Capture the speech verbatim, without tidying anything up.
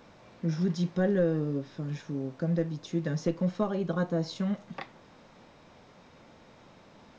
Je vous dis pas le... Enfin, je vous... comme d'habitude, hein, c'est confort et hydratation.